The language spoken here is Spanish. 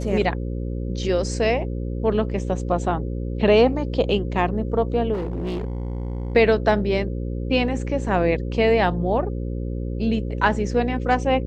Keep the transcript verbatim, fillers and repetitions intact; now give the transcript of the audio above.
Cierto. Mira, yo sé por lo que estás pasando. Créeme que en carne propia lo he vivido, pero también tienes que saber que de amor, lit- así suena frase de